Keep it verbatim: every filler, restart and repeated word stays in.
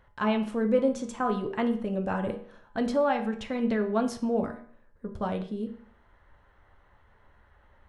I am forbidden to tell you anything about it until I have returned there once more," replied he.